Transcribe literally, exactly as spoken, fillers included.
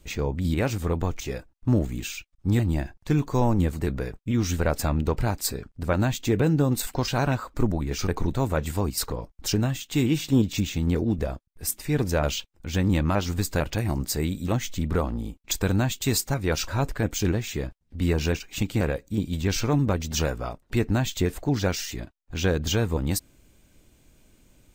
się obijasz w robocie, mówisz, nie nie, tylko nie w dyby. Już wracam do pracy. dwanaście Będąc w koszarach próbujesz rekrutować wojsko. trzynaście Jeśli ci się nie uda, stwierdzasz, że nie masz wystarczającej ilości broni. czternaście Stawiasz chatkę przy lesie, bierzesz siekierę i idziesz rąbać drzewa. piętnaście Wkurzasz się, że drzewo nie